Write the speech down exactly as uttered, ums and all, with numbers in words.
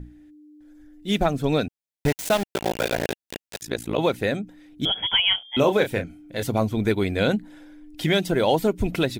이 방송은 백삼 점 오 메가헤르츠 에스비에스 러브 에프엠, 러브 에프엠에서 방송되고 있는 김현철의 어설픈 클래식